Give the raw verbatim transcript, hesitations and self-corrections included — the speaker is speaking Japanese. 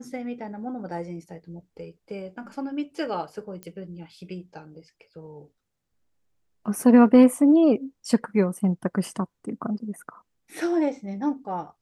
性みたいなものも大事にしたいと思っていて、なんかそのみっつがすごい自分には響いたんですけど。あ、それはベースに職業を選択したっていう感じですか？そうですね。なんか